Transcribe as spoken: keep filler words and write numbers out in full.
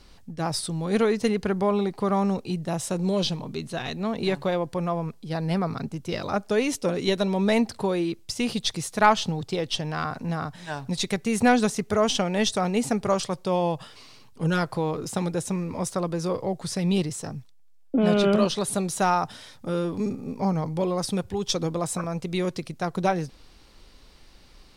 da su moji roditelji prebolili koronu i da sad možemo biti zajedno, iako evo po novom ja nemam antitijela. To je isto jedan moment koji psihički strašno utječe na, na znači kad ti znaš da si prošao nešto, a nisam prošla to onako, samo da sam ostala bez okusa i mirisa. Znači, mm. prošla sam sa, uh, ono, bolila su me pluća, dobila sam antibiotik i tako dalje.